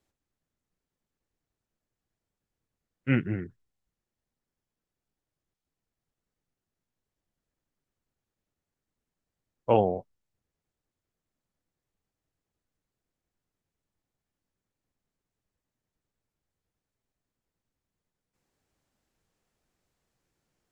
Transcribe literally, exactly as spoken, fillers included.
응, 응. 어,